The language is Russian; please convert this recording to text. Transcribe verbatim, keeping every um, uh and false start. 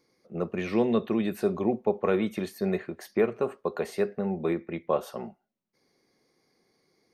Напряженно трудится группа правительственных экспертов по кассетным боеприпасам.